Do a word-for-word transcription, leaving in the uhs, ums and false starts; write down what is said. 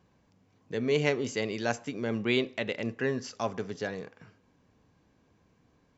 the mayhem is an elastic membrane at the entrance of the vagina